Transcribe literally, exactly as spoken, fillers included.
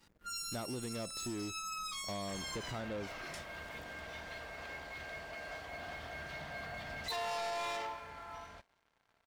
not living up to um, the kind of